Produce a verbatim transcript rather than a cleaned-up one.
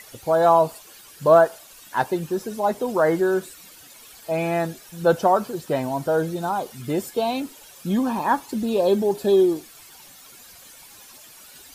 the playoffs. But I think this is like the Raiders and the Chargers game on Thursday night. This game, you have to be able to